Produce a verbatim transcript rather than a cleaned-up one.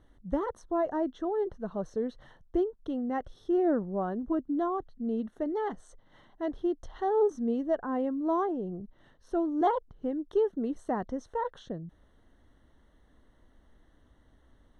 That's why I joined the Hussars, thinking that here one would not need finesse, and he tells me that I am lying, so let him give me satisfaction."